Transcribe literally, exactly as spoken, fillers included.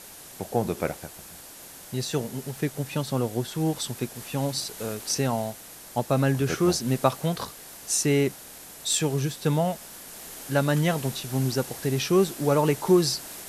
Pourquoi on doit pas leur faire confiance? Bien sûr, on on fait confiance en leurs ressources, on fait confiance, heu, tu sais, en en pas mal de Complètement. choses, mais par contre, c'est sur justement la manière dont ils vont nous apporter les choses ou alors les causes